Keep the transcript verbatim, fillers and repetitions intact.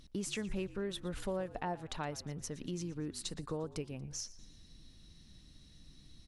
Eastern papers were full of advertisements of easy routes to the gold diggings.